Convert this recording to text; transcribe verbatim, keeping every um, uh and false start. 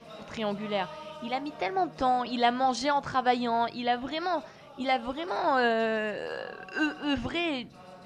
triangulaire. Il a mis tellement de temps, il a mangé en travaillant, il a vraiment, il a vraiment euh, œuvré